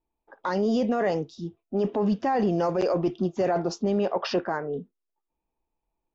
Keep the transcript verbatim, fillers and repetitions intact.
ani jednoręki nie powitali nowej obietnicy radosnymi okrzykami.